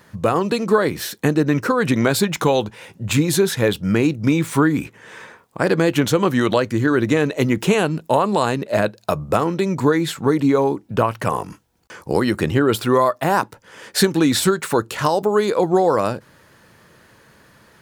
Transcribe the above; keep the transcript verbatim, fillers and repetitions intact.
Bound in Grace, and an encouraging message called Jesus Has Made Me Free. I'd imagine some of you would like to hear it again, and you can online at abounding grace radio dot com. Or you can hear us through our app. Simply search for Calvary Aurora